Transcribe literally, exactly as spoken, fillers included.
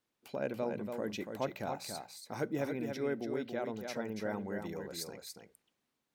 Player Development, Player Development Project, Project podcast. podcast. I hope you're having an enjoyable week out on the training ground wherever you're listening. listening.